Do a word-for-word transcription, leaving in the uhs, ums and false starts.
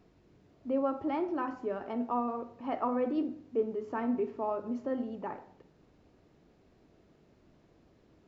they were planned last year and all had already been designed before Mister Lee died